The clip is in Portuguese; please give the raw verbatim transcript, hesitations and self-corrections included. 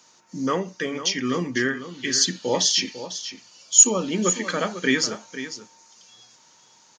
Não tente lamber esse poste. Sua língua ficará presa.